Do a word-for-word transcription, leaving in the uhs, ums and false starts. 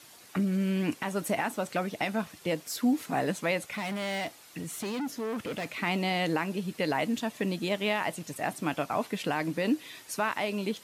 Also zuerst war es, glaube ich, einfach der Zufall. Es war jetzt keine Sehnsucht oder keine lang gehegte Leidenschaft für Nigeria, als ich das erste Mal dort aufgeschlagen bin. Es war eigentlich